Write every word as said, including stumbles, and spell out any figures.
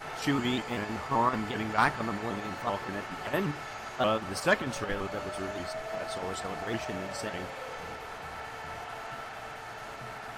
Chewie and Han getting back on the Millennium Falcon at the end of the second trailer that was released at Solar Celebration and saying,